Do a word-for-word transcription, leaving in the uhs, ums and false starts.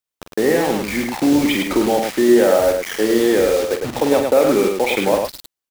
Du coup, j'ai commencé à créer euh, une première table devant chez moi.